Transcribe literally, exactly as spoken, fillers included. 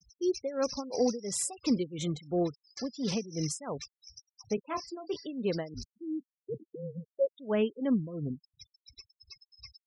He thereupon ordered a second division to board, which he headed himself. The captain of the Indiaman stepped away in a moment.